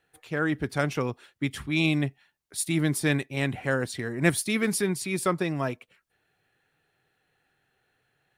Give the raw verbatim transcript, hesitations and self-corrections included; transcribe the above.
carry potential between Stevenson and Harris here. And if Stevenson sees something like